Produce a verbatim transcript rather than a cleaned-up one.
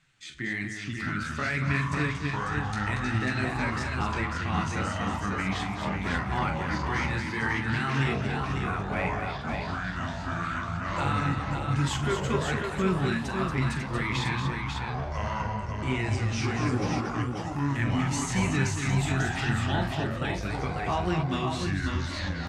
experience becomes fragmented, and it then affects how they process information from there on. Your brain is very malleable in that way. Um, the scriptural equivalent of integration is renewal, and we see this in scripture in multiple places, but probably most